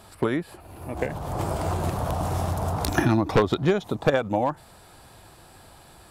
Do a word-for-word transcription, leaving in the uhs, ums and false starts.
please. Okay. And I'm going to close it just a tad more.